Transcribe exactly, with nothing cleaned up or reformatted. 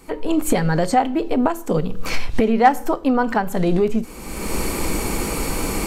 insieme ad Acerbi e Bastoni. Per il resto, in mancanza dei due titoli